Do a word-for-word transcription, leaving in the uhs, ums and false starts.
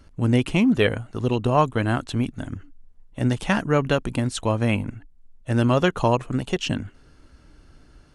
When they came there, the little dog ran out to meet them, and the cat rubbed up against Gauvain, and the mother called from the kitchen,